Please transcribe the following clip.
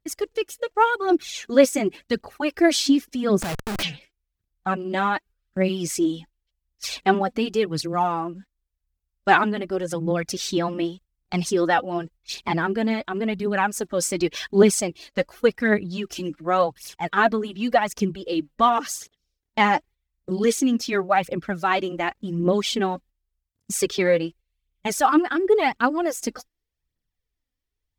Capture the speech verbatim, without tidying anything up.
this could fix the problem. Listen, the quicker she feels like, okay, I'm not crazy, and what they did was wrong, but I'm going to go to the Lord to heal me and heal that wound. And I'm going to, I'm going to do what I'm supposed to do. Listen, the quicker you can grow. And I believe you guys can be a boss at listening to your wife and providing that emotional security. And so I'm, I'm going to, I want us to